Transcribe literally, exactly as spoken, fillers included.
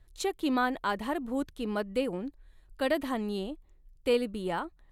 उच्च किमान आधारभूत किंमत देऊन कडधान्ये, तेलबिया